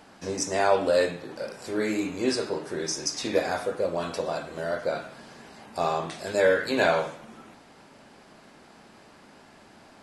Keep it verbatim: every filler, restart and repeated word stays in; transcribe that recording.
He's now led uh, three musical cruises, two to Africa, one to Latin America. Um, and they're, you know,